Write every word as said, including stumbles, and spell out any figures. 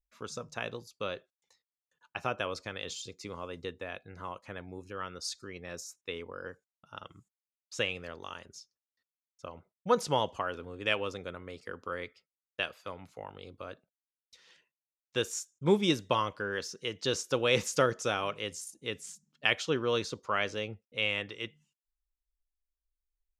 for subtitles, but I thought that was kind of interesting too, how they did that and how it kind of moved around the screen as they were um, saying their lines. So one small part of the movie that wasn't going to make or break that film for me, but this movie is bonkers. It just, the way it starts out, it's it's actually really surprising, and it